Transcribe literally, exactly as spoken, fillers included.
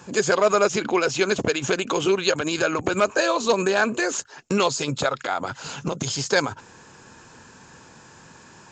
que cerrada las circulaciones Periférico Sur y Avenida López Mateos, donde antes no se encharcaba. Notisistema.